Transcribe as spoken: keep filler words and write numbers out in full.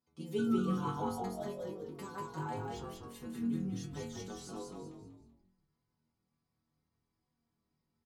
die wegen ihrer ausgeprägten Charaktereigenschaften für genügend Sprechstoff sorgen.